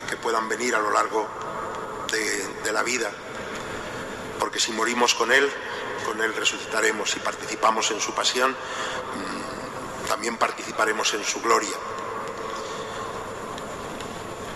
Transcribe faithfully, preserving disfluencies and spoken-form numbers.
que puedan venir a lo largo de, de la vida, porque si morimos con Él, con Él resucitaremos. Si participamos en su pasión, también participaremos en su gloria.